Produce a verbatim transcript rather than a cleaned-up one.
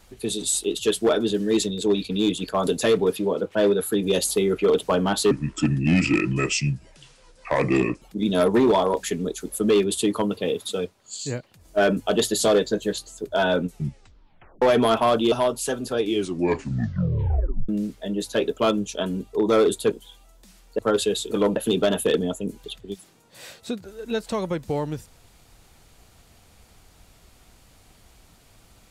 because it's it's just whatever's in reason is all you can use. You can't at table if you wanted to play with a three V S T or if you wanted to buy massive. You couldn't use it unless you had a you know a rewire option, which for me was too complicated. So yeah, um, I just decided to just um, away my hard year, hard seven to eight years of working with you, and, and just take the plunge. And although it was took the process, it long definitely benefited me. I think it's pretty. So th let's talk about Bournemouth.